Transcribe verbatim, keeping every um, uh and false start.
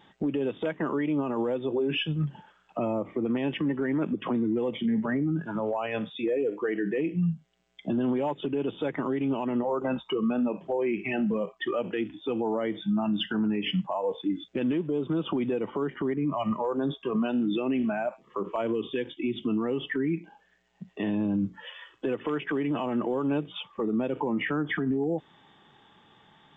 We did a second reading on a resolution uh, for the management agreement between the Village of New Bremen and the Y M C A of Greater Dayton. And then we also did a second reading on an ordinance to amend the employee handbook to update the civil rights and non-discrimination policies. In new business, we did a first reading on an ordinance to amend the zoning map for five oh six East Monroe Street, and did a first reading on an ordinance for the medical insurance renewal.